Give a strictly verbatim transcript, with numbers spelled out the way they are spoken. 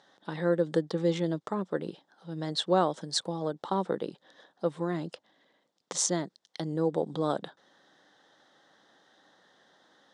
I heard of the division of property, of immense wealth and squalid poverty, of rank, descent, and noble blood.